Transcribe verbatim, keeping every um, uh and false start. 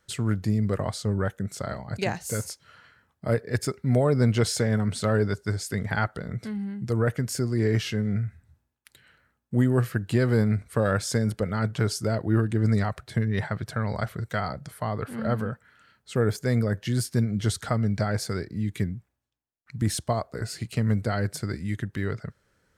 to redeem, but also reconcile. I yes. think that's, uh, it's more than just saying, I'm sorry that this thing happened. Mm-hmm. The reconciliation, we were forgiven for our sins, but not just that, we were given the opportunity to have eternal life with God, the Father, forever, mm-hmm. sort of thing. Like Jesus didn't just come and die so that you could be spotless. He came and died so that you could be with him.